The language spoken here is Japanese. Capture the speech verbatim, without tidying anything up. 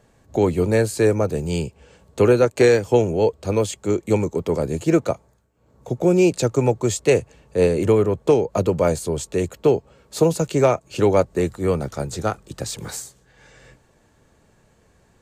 こうよねん生までにどれだけ本を楽しく読むことができるか、ここに着目して、えー、いろいろとアドバイスをしていくと、その先が広がっていくような感じがいたします。